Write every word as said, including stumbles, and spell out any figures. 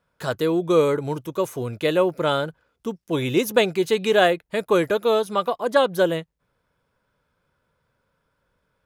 खातें उगड म्हूण तुका फोन केल्या उपरांत तूं पयलींच बँकेचें गिरायक हें कळटकच म्हाका अजाप जालें.